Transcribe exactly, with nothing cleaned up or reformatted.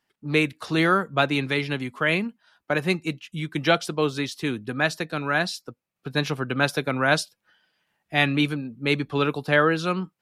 made clear by the invasion of Ukraine. But I think it, you can juxtapose these two: domestic unrest, the potential for domestic unrest, and even maybe political terrorism